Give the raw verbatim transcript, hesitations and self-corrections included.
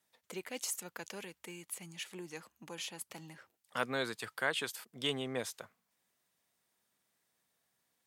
Три качества, которые ты ценишь в людях больше остальных. Одно из этих качеств — гений места.